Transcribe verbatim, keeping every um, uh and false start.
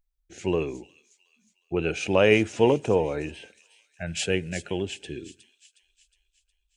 flew, with a sleigh full of toys, and Saint Nicholas too.